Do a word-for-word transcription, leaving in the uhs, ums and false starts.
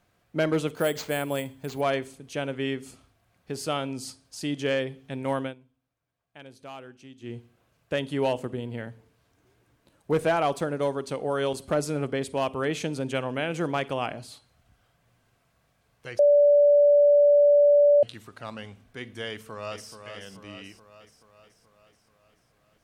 members of Craig's family, his wife, Genevieve, his sons, C J and Norman, and his daughter, Gigi. Thank you all for being here. With that, I'll turn it over to Orioles President of Baseball Operations and General Manager, Mike Elias. Thanks. Thank you for coming. Big day for us, for us and for the us.